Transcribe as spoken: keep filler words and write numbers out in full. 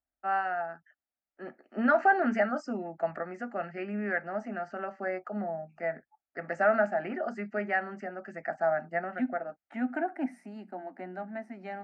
Ah, n no fue anunciando su compromiso con Hailey Bieber, ¿no? Sino solo fue como que que empezaron a salir, ¿o sí fue ya anunciando que se casaban? Ya no Yo recuerdo. yo creo que sí, como que en dos meses ya